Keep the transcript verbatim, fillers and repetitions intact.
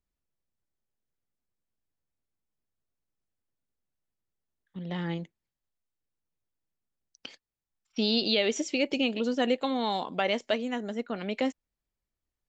online. Sí, y a veces fíjate que incluso sale como varias páginas más económicas